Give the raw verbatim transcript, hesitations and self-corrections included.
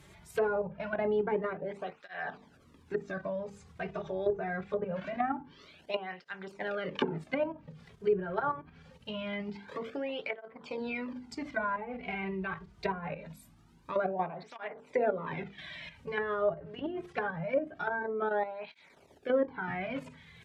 So, and what I mean by that is like the, the circles, like the holes are fully open now. And I'm just gonna let it do its thing, leave it alone, and hopefully it'll continue to thrive and not die. It's all I want. I just want it to stay alive. Now, these guys are my Philatides